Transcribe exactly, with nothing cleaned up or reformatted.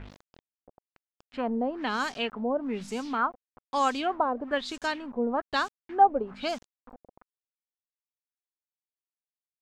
ચેન્નઈના Egmore મ્યુઝિયમમાં audio માર્ગદર્શિકાની ગુણવત્તા નબળી છે.